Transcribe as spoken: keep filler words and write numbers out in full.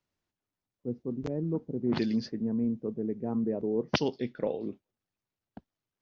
Questo livello prevede l'insegnamento delle gambe a dorso e crawl.